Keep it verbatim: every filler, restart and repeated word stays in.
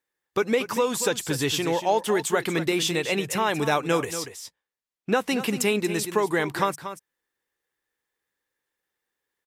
but may close such position or alter its recommendation at any time without notice. Nothing contained in this program constitutes